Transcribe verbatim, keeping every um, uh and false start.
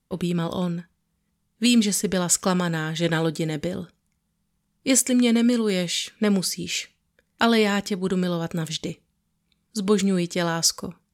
objímal on. Vím, že jsi byla zklamaná, že na lodi nebyl. Jestli mě nemiluješ, nemusíš, ale já tě budu milovat navždy. Zbožňuji tě, lásko.